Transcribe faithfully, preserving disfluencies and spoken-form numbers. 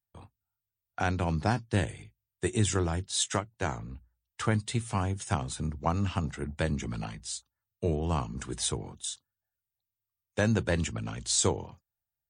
And on that day the Israelites struck down twenty-five thousand one hundred Benjaminites, all armed with swords. Then the Benjaminites saw